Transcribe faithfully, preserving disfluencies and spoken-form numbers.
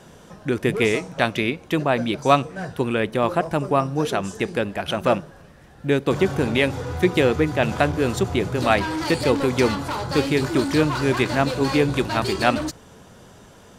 Được thiết kế, trang trí, trưng bày mỹ quan, thuận lợi cho khách tham quan mua sắm tiếp cận các sản phẩm. Được tổ chức thường niên, phiên chợ bên cạnh tăng cường xúc tiến thương mại, kích cầu tiêu dùng, thực hiện chủ trương người Việt Nam ưu tiên dùng hàng Việt Nam.